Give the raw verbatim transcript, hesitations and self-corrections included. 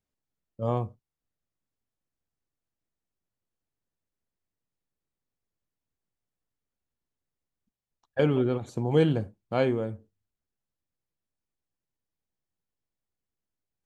اه. حلو ده بس مملة، ايوه ايوه.